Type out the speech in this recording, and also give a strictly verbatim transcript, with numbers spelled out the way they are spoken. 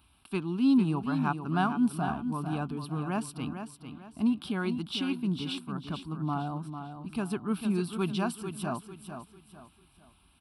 fiddle-leany over half the mountainside while the others were resting, and he carried the chafing dish for a couple of miles because it refused to adjust itself.